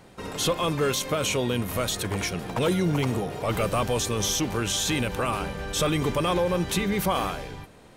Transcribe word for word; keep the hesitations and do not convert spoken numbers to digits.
Sa under special investigation, ngayong linggo pagkatapos ng Super Cine Prime, sa linggo panalo ng T V five.